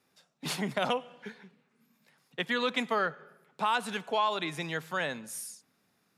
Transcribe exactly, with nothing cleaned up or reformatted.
you know? If you're looking for positive qualities in your friends,